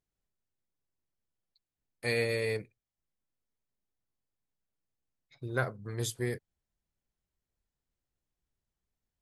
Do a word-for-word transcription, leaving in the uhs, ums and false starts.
آه لا، مش بي